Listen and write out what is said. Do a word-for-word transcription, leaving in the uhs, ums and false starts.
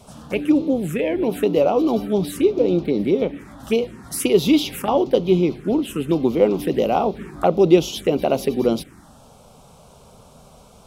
é que o governo federal não consiga entender que se existe falta de recursos no governo federal para poder sustentar a segurança